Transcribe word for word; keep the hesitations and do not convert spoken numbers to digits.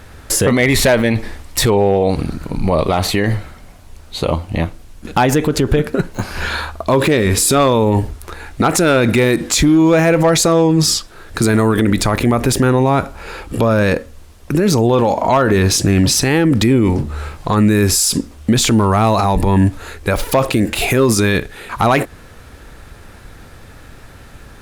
Sick. From eighty-seven till what, last year. So yeah. Isaac, what's your pick? Okay, so not to get too ahead of ourselves, because I know we're going to be talking about this man a lot, but there's a little artist named Sam Dew on this Mister Morale album that fucking kills it. I like